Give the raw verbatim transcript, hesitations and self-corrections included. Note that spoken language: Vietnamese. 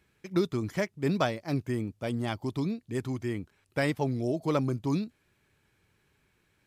Các đối tượng khác đến bày ăn tiền tại nhà của Tuấn để thu tiền tại phòng ngủ của Lâm Minh Tuấn.